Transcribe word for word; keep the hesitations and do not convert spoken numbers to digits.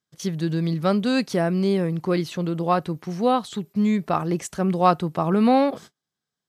de deux mille vingt-deux qui a amené une coalition de droite au pouvoir, soutenue par l'extrême droite au Parlement.